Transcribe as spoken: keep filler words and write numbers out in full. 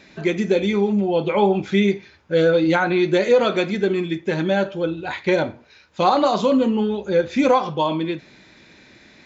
جديدة ليهم ووضعهم في يعني دائرة جديدة من الاتهامات والأحكام. فأنا أظن أنه في رغبة من